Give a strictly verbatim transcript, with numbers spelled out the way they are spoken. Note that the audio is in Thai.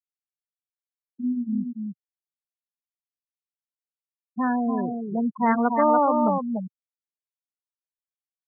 อืม ใช่ มันแพง แล้วก็เหมือน